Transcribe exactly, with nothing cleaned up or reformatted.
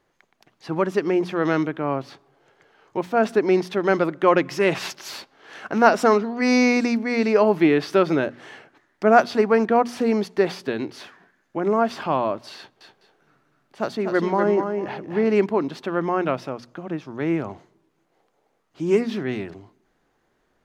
So what does it mean to remember God? Well, first it means to remember that God exists. And that sounds really, really obvious, doesn't it? But actually, when God seems distant, when life's hard, it's actually, it's actually remind, remind, really important just to remind ourselves, God is real. He is real.